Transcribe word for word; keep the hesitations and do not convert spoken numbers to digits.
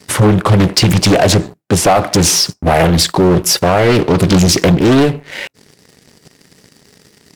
Phone Connectivity, also besagtes Wireless Go zwei oder dieses M E.